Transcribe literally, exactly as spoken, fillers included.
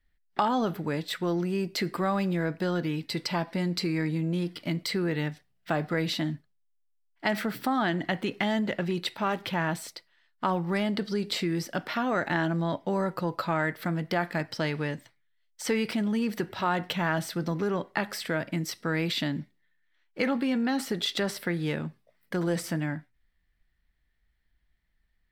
all of which will lead to growing your ability to tap into your unique intuitive vibration. And for fun, at the end of each podcast, I'll randomly choose a Power Animal Oracle card from a deck I play with, so you can leave the podcast with a little extra inspiration. It'll be a message just for you, the listener.